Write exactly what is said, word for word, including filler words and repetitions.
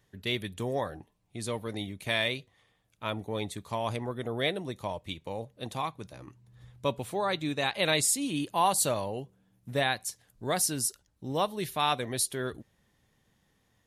David Dorn. He's over in the U K. I'm going to call him. We're going to randomly call people and talk with them. But before I do that, and I see also that Russ's lovely father, Mister